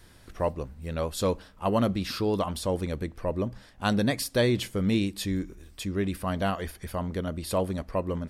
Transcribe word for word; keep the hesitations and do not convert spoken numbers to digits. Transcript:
problem, you know. So I want to be sure that I'm solving a big problem. And the next stage for me to to really find out if, if I'm going to be solving a problem and